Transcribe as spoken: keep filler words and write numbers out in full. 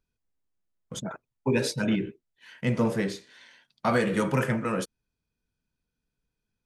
O sea, puedas salir. Entonces, a ver, yo, por ejemplo,